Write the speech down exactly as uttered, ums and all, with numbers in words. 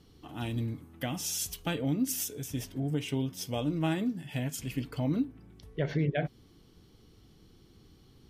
einen Gast bei uns. Es ist Uwe Schulz-Wallenwein. Herzlich willkommen. Ja, vielen Dank.